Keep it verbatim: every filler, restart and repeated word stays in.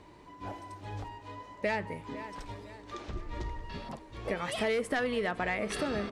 Espérate. Que gastaré esta habilidad para esto, ¿eh?